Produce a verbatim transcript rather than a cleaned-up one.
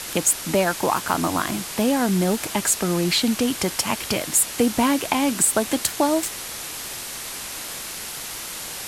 It's their guac on the line. They are milk expiration date detectives. They bag eggs like the twelve...